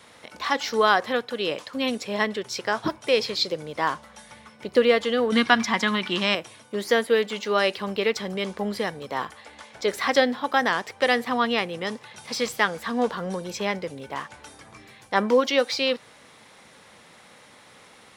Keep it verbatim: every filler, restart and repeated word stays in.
타 주와 테러토리에 통행 제한 조치가 확대 실시됩니다. 빅토리아주는 오늘 밤 자정을 기해 뉴사우스웨일즈 주와의 경계를 전면 봉쇄합니다. 즉 사전 허가나 특별한 상황이 아니면 사실상 상호 방문이 제한됩니다. 남부 호주 역시